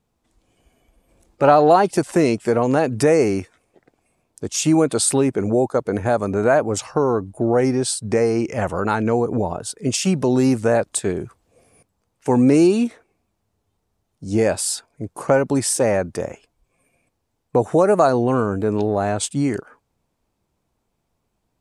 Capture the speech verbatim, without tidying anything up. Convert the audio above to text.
But I like to think that on that day that she went to sleep and woke up in heaven, that that was her greatest day ever, and I know it was. And she believed that too. For me, yes, incredibly sad day. But what have I learned in the last year?